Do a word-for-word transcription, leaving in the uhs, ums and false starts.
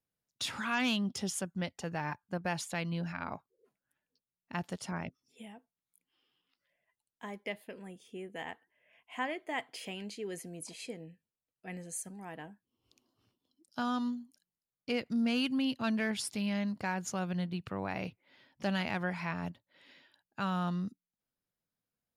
trying to submit to that the best I knew how at the time. Yeah. I definitely hear that. How did that change you as a musician and as a songwriter? Um, it made me understand God's love in a deeper way than I ever had. Um,